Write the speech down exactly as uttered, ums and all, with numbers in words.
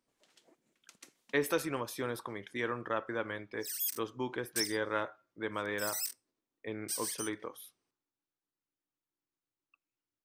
Estas innovaciones convirtieron rápidamente los buques de guerra de madera en obsoletos.